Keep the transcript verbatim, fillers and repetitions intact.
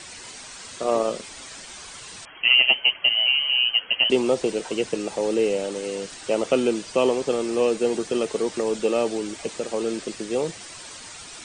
آه دي مناسبة للحاجات اللي حواليا يعني يعني أخلي الصالة مثلا اللي هو زي ما قلت لك الركنة والدولاب والحتة اللي حوالين التلفزيون.